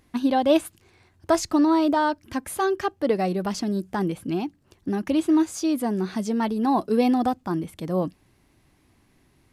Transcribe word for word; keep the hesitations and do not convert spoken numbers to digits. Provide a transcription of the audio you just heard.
まひろです。私この間たくさんカップルがいる場所に行ったんですね。あのクリスマスシーズンの始まりの上野だったんですけど、